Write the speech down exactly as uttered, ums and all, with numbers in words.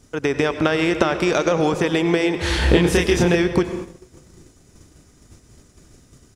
दे दें अपना ये, ताकि अगर होलसेलिंग में इनसे किसी ने भी कुछ